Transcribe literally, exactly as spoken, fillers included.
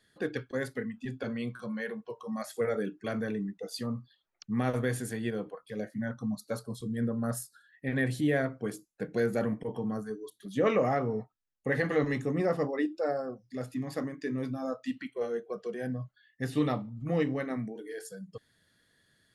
te, te puedes permitir también comer un poco más fuera del plan de alimentación más veces seguido, porque al final como estás consumiendo más energía, pues te puedes dar un poco más de gustos. Yo lo hago. Por ejemplo, mi comida favorita, lastimosamente, no es nada típico ecuatoriano. Es una muy buena hamburguesa. Entonces,